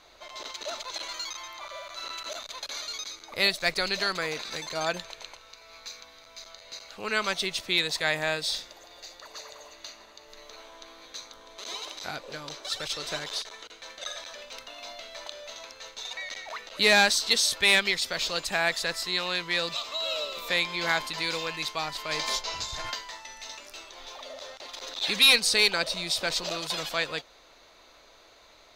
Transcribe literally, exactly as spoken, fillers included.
And it's back down to Dermite, thank God. I wonder how much H P this guy has. Uh, no, special attacks. Yes, just spam your special attacks. That's the only real thing you have to do to win these boss fights. You'd be insane not to use special moves in a fight like